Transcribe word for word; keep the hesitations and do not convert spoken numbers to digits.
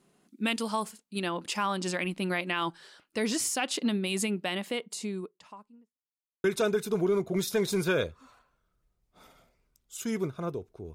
mental health, you know, challenges or anything right now, there's just such an amazing benefit to talking. 될지 안 될지도 모르는 공시생 신세. 수입은 하나도 없고